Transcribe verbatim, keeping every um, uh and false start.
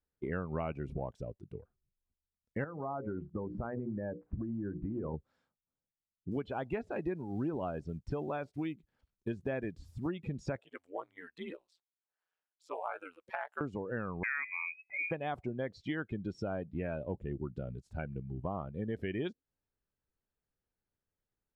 Aaron Rodgers walks out the door. Aaron Rodgers, though signing that three-year deal, which I guess I didn't realize until last week, is that it's three consecutive one-year deals. So either the Packers or Aaron Rodgers, even after next year, can decide, yeah, okay, we're done. It's time to move on. And if it is,